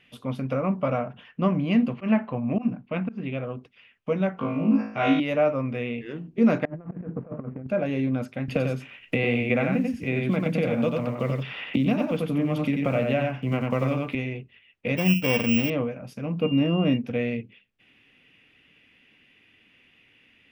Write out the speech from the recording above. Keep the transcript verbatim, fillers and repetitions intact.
concentraron para no miento, fue en la comuna, fue antes de llegar a la U T E, fue en la comuna, ahí era donde Bien. hay una cancha, ahí hay unas canchas eh, grandes, eh, es una cancha grandota, me acuerdo, y nada, pues tuvimos que ir para allá, y me acuerdo que era un torneo, verás, era un torneo entre